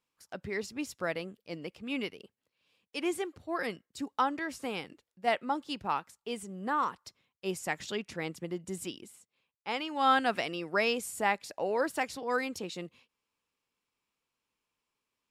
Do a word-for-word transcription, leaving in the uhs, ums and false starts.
appears to be spreading in the community. It is important to understand that monkeypox is not a sexually transmitted disease. Anyone of any race, sex, or sexual orientation